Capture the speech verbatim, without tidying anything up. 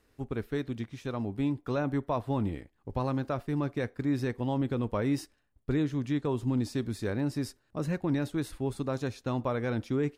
O prefeito de Quixeramobim, Clébio Pavone. O parlamentar afirma que a crise econômica no país prejudica os municípios cearenses, mas reconhece o esforço da gestão para garantir o equilíbrio